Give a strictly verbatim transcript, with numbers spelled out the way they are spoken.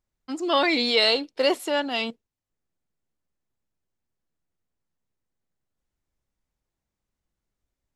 Morria, é impressionante.